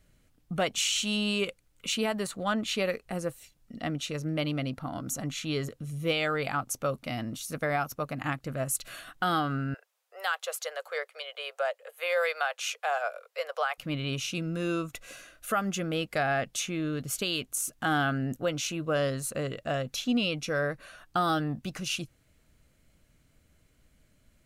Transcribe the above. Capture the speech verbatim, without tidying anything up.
But she she had this one, she had a, has a, I mean, she has many, many poems, and she is very outspoken. She's a very outspoken activist, um, not just in the queer community, but very much uh, in the Black community. She moved from Jamaica to the States um, when she was a, a teenager um, because she